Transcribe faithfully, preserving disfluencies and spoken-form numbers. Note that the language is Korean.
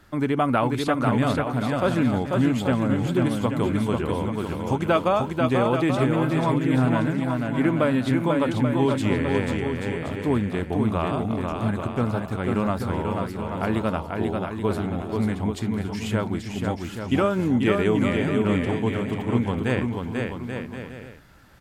들이 막 나오기 시작하면 사실 뭐 금융시장을 흔들릴 수밖에 없는 거죠. 거기다가 이제 어제 재미있는 상황 중에 하나는 이른바 이제 증권가 정보지에 또 이제 뭔가 북한의 급변 사태가 일어나서 난리가 났고 그것을 뭐 국내 정치인들도 주시하고 있고 뭐 이런 이제 내용의 이런 정보들은 또 그런 건데.